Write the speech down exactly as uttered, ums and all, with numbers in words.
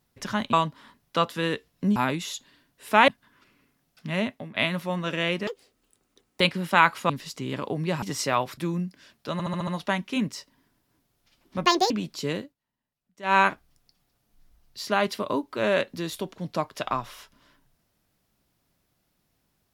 te gaan in dat we niet huis veilig hè, om een of andere reden denken we vaak van investeren om je huis het zelf te doen dan, dan, dan als bij een kind. Maar bij een babytje, daar sluiten we ook uh, de stopcontacten af.